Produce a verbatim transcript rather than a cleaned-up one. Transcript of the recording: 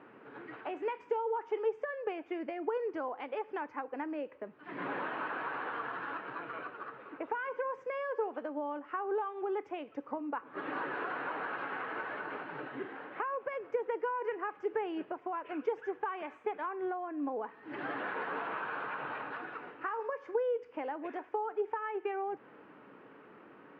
Is next door watching me sunbathe through their window? And if not, how can I make them? If I throw snails over the wall, how long will it take to come back? How big does the garden have to be before I can justify a sit-on lawnmower? How much weed killer would a forty-five-year-old